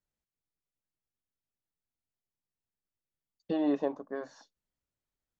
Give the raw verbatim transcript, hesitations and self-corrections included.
Sí, siento que es